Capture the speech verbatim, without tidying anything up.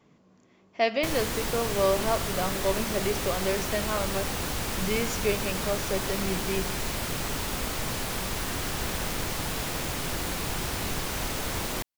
Having the speaker will help with ongoing studies to understand how much this strain can cause certain disease.